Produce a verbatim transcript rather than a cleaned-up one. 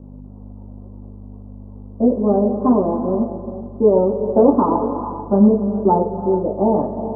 It was, however, still so hot from the flight through the air